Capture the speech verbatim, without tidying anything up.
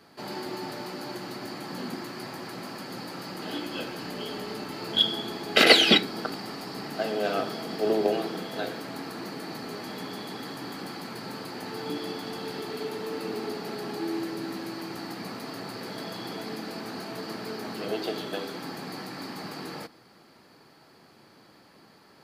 Anh uh, luôn bóng này. Let me change it.